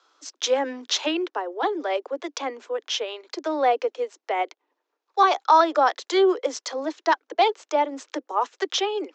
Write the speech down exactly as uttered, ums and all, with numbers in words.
Jim chained by one leg with a ten-foot chain to the leg of his bed. Why, all you got to do is to lift up the bedstead and slip off the chain.